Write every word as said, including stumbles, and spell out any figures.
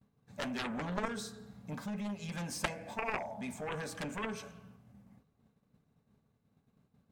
and their rulers, including even Saint Paul before his conversion.